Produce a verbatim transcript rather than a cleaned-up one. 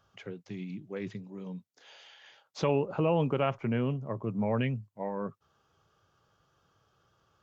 enter the waiting room. So hello and good afternoon, or good morning, or